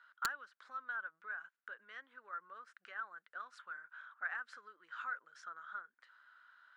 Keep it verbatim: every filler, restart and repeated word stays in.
I was plumb out of breath, but men who are most gallant elsewhere are absolutely heartless on a hunt.